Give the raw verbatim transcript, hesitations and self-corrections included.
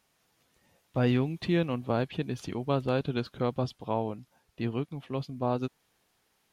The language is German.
Bei Jungtieren und Weibchen ist die Oberseite des Körpers braun, die Rückenflossenbasis